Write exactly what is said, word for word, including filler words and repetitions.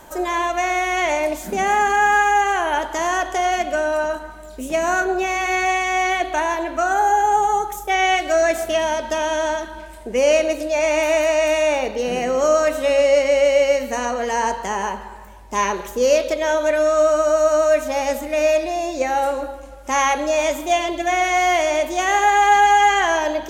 Znałem świata tego, wziął mnie Pan Bóg z tego świata, bym w niebie używał lata. Tam kwitną róże z lilią, tam niezwiędłe wianki